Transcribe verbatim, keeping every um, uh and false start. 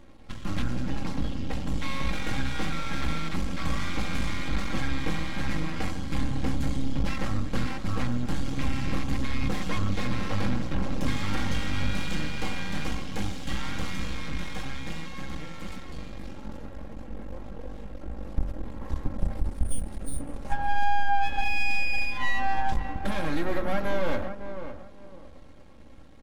Liebe Gemeinde,